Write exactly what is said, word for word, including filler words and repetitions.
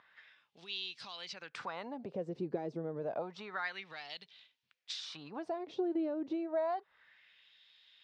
We call each other Twin because if you guys remember the O G Riley Red, she was actually the O G Red.